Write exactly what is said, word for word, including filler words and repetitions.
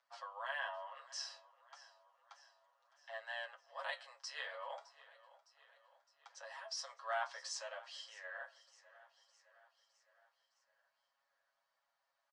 around, and then what I can do is I have some graphics set up here.